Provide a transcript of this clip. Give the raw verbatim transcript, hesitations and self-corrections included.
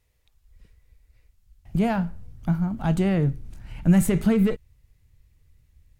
Yeah, uh-huh, I do. And they say, play the